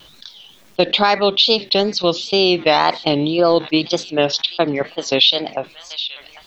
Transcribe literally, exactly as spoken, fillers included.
The tribal chieftains will see that and you'll be dismissed from your position of